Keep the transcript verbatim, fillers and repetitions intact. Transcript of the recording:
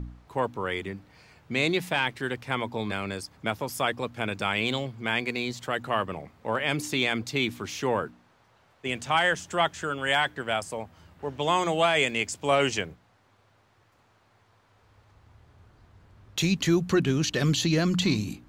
Incorporated manufactured a chemical known as methylcyclopentadienyl manganese tricarbonyl, or M C M T for short. The entire structure and reactor vessel were blown away in the explosion. T two produced M C M T,